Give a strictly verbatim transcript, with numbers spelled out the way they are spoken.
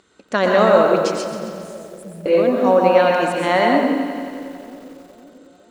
Dinoa, which is holding out his hand.